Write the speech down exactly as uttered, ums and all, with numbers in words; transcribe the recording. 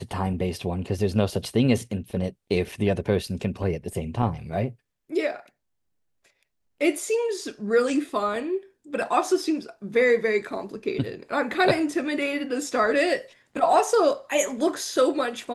the time-based one, because there's no such thing as infinite if the other person can play at the same time, right? Yeah. It seems really fun, but it also seems very, very complicated. I'm kind of intimidated to start it, but also it looks so much fun.